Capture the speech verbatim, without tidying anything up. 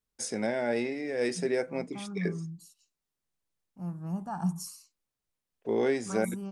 né? Aí, aí seria com uma tristeza. Exatamente. É verdade. Pois é. Mas e